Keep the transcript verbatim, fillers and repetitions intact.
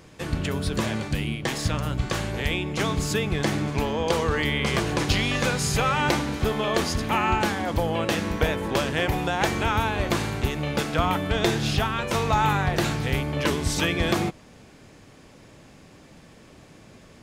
And Joseph had a baby son, angels singing glory. Jesus, Son of the Most High, born in Bethlehem that night. In the darkness shines a light, angels singing